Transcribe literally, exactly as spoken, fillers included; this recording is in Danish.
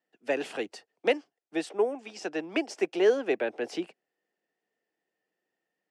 valgfrit. Men hvis nogen viser den mindste glæde ved matematik,